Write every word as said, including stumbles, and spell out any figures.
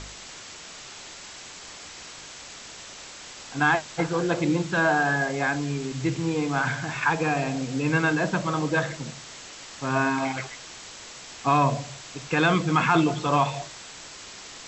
انا عايز اقول لك ان انت يعني اديتني مع حاجه، يعني لان انا للاسف انا مدخن. ف اه الكلام في محله بصراحه.